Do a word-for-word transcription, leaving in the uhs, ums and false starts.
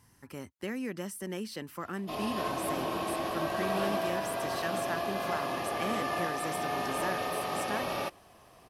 Market. They're your destination for unbeatable savings, from premium gifts to show-stopping flowers and irresistible desserts. Start